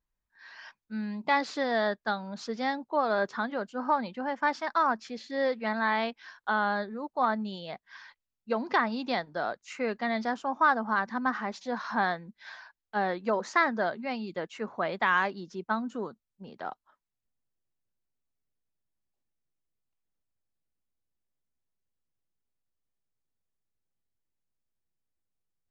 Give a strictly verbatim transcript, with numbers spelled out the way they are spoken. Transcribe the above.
嗯，但是等时间过了长久之后，你就会发现，哦，其实原来，呃，如果你勇敢一点的去跟人家说话的话，他们还是很，呃，友善的，愿意的去回答以及帮助你的。